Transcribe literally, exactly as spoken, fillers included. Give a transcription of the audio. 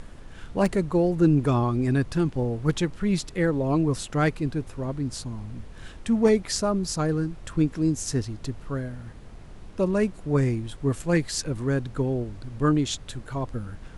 Like a golden gong in a temple, which a priest ere long will strike into throbbing song, to wake some silent, twinkling city to prayer. The lake waves were flakes of red gold, burnished to copper,